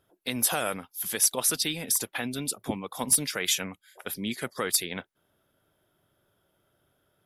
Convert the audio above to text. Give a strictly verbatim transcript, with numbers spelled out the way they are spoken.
In turn, the viscosity is dependent upon the concentration of mucoprotein.